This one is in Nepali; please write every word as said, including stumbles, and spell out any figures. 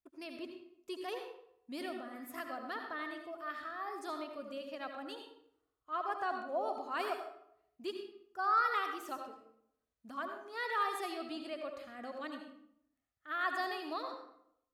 उठ्ने बित्तिकै मेरो भान्साघरमा पानीको आहाल जमेको देखेर पनि अब त भो भयो, दिक्क लागिसक्यो। धन्य रहेछ यो बिग्रेको ठाडो पनि। आज नै म